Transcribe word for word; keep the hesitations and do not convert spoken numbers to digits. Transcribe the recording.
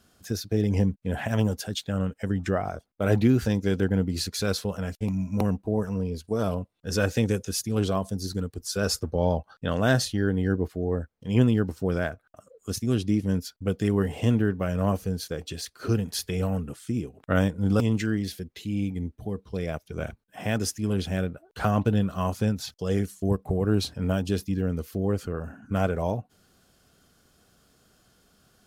anticipating him, you know, having a touchdown on every drive. But I do think that they're going to be successful. And I think more importantly as well, is I think that the Steelers offense is going to possess the ball. You know, last year and the year before, and even the year before that, the Steelers defense, but they were hindered by an offense that just couldn't stay on the field, right? And injuries, fatigue, and poor play after that. Had the Steelers had a competent offense, play four quarters and not just either in the fourth or not at all,